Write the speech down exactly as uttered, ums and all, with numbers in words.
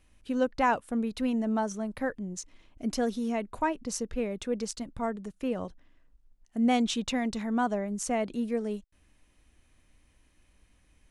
He looked out from between the muslin curtains until he had quite disappeared to a distant part of the field, and then she turned to her mother and said eagerly,